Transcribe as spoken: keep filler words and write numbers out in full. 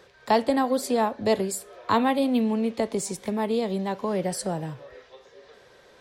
Kalte nagusia, berriz, amaren immunitate sistemari egindako erasoa da.